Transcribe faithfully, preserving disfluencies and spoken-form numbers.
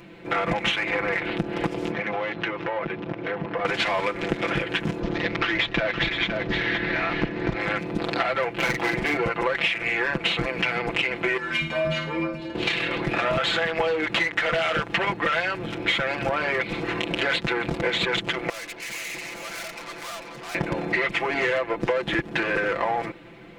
I don't see any, any way to avoid it. Everybody's hollering they're going to have to increase taxes. taxes. Yeah. And I don't think we can do that election year. At the same time, we can't be... Uh, same way we can't cut out our programs. Same way, just to, it's just too much. I know. If we have a budget uh, on